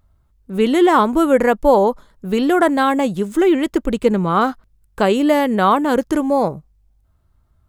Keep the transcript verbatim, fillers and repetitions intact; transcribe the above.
வில்லுல அம்பு விடுறப்போ, வில்லோட நாண இவ்ளோ இழுத்து பிடிக்கணுமா? கைல நாண் அறுத்துருமோ?